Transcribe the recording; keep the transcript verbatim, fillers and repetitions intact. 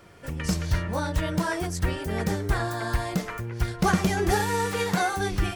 Wondering why it's greener than mine. Why you're looking over here.